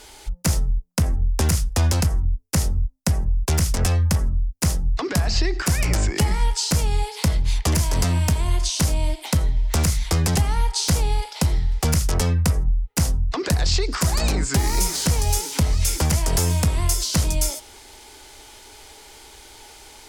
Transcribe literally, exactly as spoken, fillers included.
I'm batshit crazy. Bad shit, bad shit, bad shit. I'm batshit crazy. Bad shit, bad shit.